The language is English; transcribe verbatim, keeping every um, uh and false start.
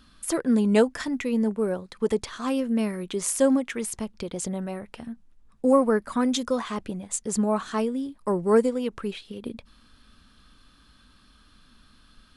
Certainly no country in the world where the tie of marriage is so much respected as in America, or where conjugal happiness is more highly or worthily appreciated.